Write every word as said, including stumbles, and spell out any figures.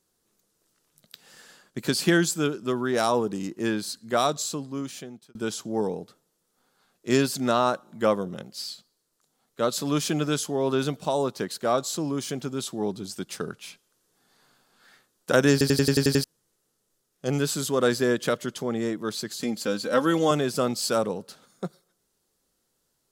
Because here's the, the reality, is God's solution to this world is not governments. God's solution to this world isn't politics. God's solution to this world is the church. That is, and this is what Isaiah chapter twenty-eight, verse sixteen says, everyone is unsettled.